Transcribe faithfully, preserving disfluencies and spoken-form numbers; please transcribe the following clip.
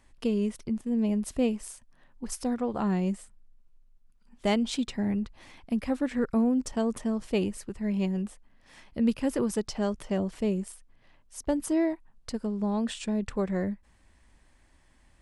gazed into the man's face with startled eyes. Then she turned and covered her own telltale face with her hands, and because it was a telltale face, Spencer took a long stride toward her.